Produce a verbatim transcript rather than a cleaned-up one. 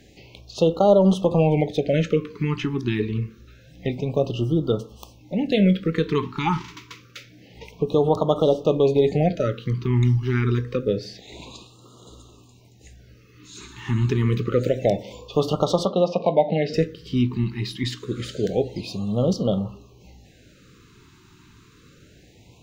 Sarkar é um dos Pokémon do Moco oponente pelo Pokémon ativo dele. Ele tem quanto de vida? Eu não tenho muito por que trocar, porque eu vou acabar com o Electabuzz dele com um ataque, então já era Electabuzz. Eu não teria muito por que trocar. Se fosse trocar só se eu quisesse acabar com esse aqui, com esse Squirrel, não é isso mesmo.